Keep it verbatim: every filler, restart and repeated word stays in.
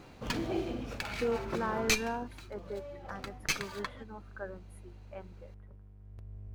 The Lyra's edict and its provision of currency ended.